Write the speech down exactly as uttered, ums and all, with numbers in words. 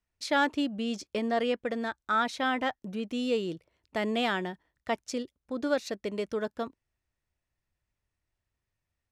ആഷാധി beige എന്നറിയപ്പെടുന്ന ആഷാഢ ദ്വിതീയയിൽ തന്നെയാണ് കച്ചിൽ പുതുവർഷത്തിന്റെ തുടക്കം കുറിക്കുന്നത്.